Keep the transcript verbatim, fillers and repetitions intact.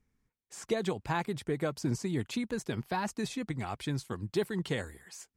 Schedule package pickups and see your cheapest and fastest shipping options from different carriers.